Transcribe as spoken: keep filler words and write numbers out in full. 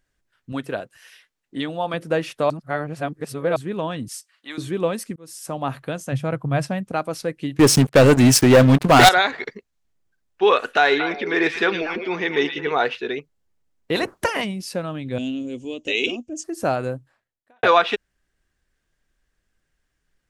Muito irado. E um momento da história vai acontecer uma questão os vilões. E os vilões que são marcantes na história começam a entrar pra sua equipe, assim, por causa disso. E é muito massa. Caraca. Pô, tá aí um que merecia muito um remake e remaster, hein? Ele tem, se eu não me engano. Eu vou até dar uma pesquisada. Eu achei